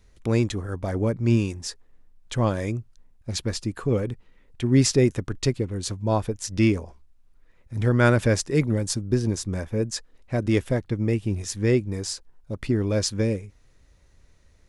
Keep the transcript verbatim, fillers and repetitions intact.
explained to her by what means, trying, as best he could, to restate the particulars of Moffat's deal, and her manifest ignorance of business methods had the effect of making his vagueness appear less vague.